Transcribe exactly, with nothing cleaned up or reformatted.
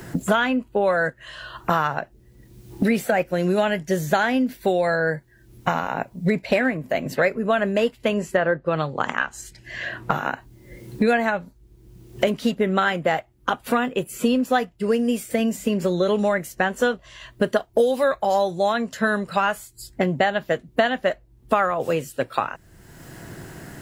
design for uh, recycling. We want to design for uh, repairing things, right? We want to make things that are going to last. Uh, we want to have and keep in mind that up front, it seems like doing these things seems a little more expensive, but the overall long-term costs and benefit benefit far outweighs the cost.